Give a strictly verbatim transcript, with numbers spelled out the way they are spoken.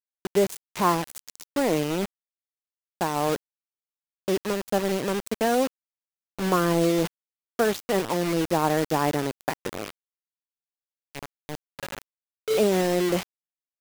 this past spring, about eight months, seven, eight months ago, my first and only daughter died unexpectedly. And